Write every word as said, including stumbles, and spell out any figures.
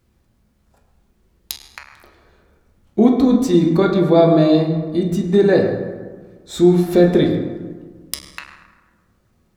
Utu ti Cote d'Ivoire me i ti délai su fɛtiri.